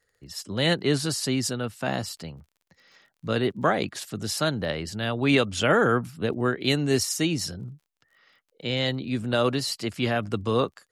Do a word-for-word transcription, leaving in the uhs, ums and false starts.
Lent is a season of fasting, but it breaks for the Sundays. Now, we observe that we're in this season, and you've noticed, if you have the book,